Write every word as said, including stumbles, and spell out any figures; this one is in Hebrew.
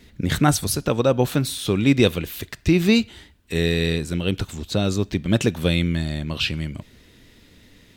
נכנס ועושה את העבודה באופן סולידי, אבל אפקטיבי, זה מרים את הקבוצה הזאת באמת לגבהים מרשימים מאוד.